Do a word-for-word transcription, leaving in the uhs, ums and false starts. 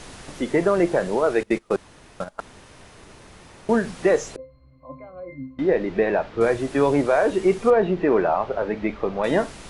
impliqués dans les canaux avec des creux. Houle d'est. En Caraïbes, elle est belle à peu agitée au rivage et peu agitée au large avec des creux moyens